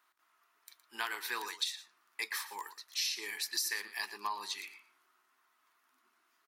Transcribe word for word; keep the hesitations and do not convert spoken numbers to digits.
Another village, Eckford, shares the same etymology.